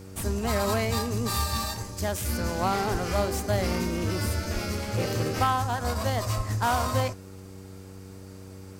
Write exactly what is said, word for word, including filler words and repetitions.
Just one of those things. If we bought a bit of the